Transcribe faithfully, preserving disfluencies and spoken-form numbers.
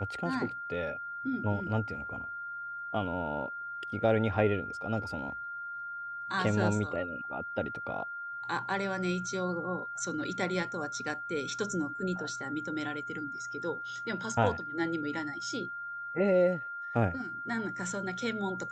バチカン市国っはい。て、の、うんうん。なんていうのかな。あの、気軽に入れるんですか？なんかその、あ、検問みたいそうそう。なのがあったりとか。あ、あれはね、一応、そのイタリアとは違って、一つの国としては認められてるんですけど、でもパスポートはい。も何にもいらないし、ええ、はい。うん、なんかそんな検問とか